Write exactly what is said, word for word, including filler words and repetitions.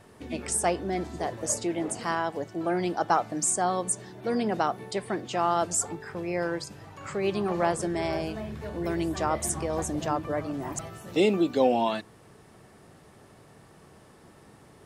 excitement that the students have with learning about themselves, learning about different jobs and careers, creating a resume, learning job skills and job readiness. Then we go on